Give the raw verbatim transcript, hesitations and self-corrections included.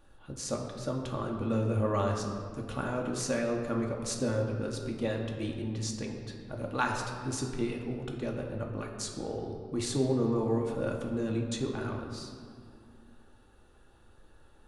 had sunk some time below the horizon. The cloud of sail coming up astern of us began to be indistinct, and at last disappeared altogether in a black squall. We saw no more of her for nearly two hours.